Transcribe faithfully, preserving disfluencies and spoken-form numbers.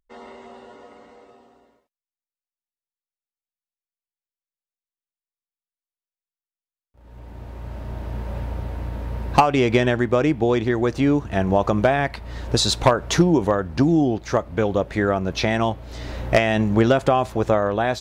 Howdy again, everybody. Boyd here with you, and welcome back. This is part two of our dual truck build up here on the channel, and we left off with our last